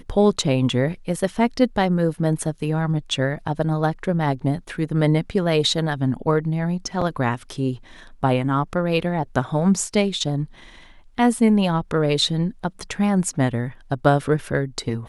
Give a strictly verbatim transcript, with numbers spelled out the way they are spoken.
pole changer is affected by movements of the armature of an electromagnet through the manipulation of an ordinary telegraph key by an operator at the home station, as in the operation of the transmitter above referred to.